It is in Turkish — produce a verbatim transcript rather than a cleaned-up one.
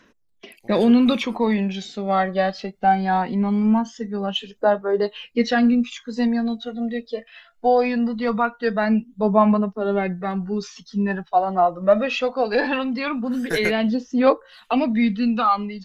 Ya O çok onun da çok başarılı. oyuncusu var gerçekten ya. İnanılmaz seviyorlar çocuklar böyle. Geçen gün küçük kuzenim yanına oturdum, diyor ki bu oyunda diyor bak diyor ben babam bana para verdi, ben bu skinleri falan aldım. Ben böyle şok oluyorum diyorum bunun bir eğlencesi yok ama büyüdüğünde anlayacak.